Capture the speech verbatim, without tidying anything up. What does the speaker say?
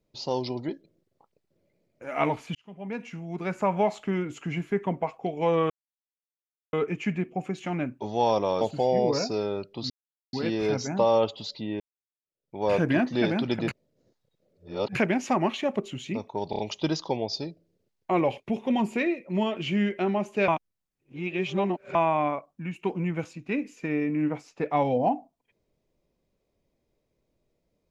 ça aujourd'hui? Euh, Alors, si je comprends bien, tu voudrais savoir ce que, ce que j'ai fait comme parcours euh, euh, études et professionnelles. Voilà, Pas de souci, ouais. France, euh, tout ce Ouais, qui est très bien. stage, tout ce qui est, voilà, Très bien, toutes très les, bien, tous les très bien. détails. Ah, Très bien, ça marche, il n'y a pas de souci. d'accord, donc je te laisse commencer. Alors, pour commencer, moi, j'ai eu un master à Liège- à l'Usto Université. C'est une université à Oran.